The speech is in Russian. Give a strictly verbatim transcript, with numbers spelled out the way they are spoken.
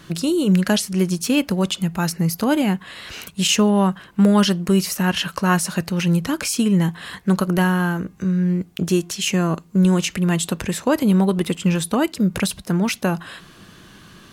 И мне кажется, для детей это очень опасная история. Еще, может быть, в старших классах это уже не так сильно, но когда м, дети еще не очень понимают, что происходит, они могут быть очень жестокими, просто потому что